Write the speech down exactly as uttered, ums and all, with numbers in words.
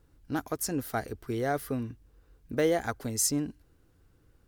na ɔtsen fa apuei afam bɛyɛ akwansin